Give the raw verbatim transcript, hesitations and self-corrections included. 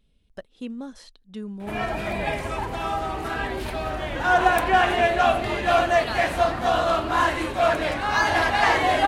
But he must do more than this.